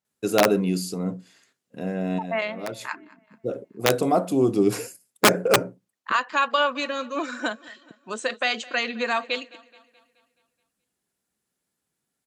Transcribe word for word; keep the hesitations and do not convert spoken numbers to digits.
pesada nisso, né? É, eu É, acho que vai vai tomar tudo. acaba virando. Você pede para ele virar o que ele